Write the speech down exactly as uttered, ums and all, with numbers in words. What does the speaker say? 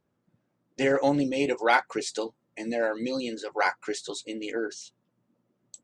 They are only made of rock crystal, and there are millions of rock crystals in the earth.